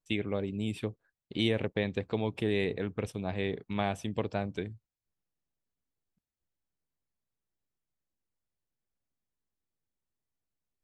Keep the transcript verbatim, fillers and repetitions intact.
decirlo al inicio, y de repente es como que el personaje más importante.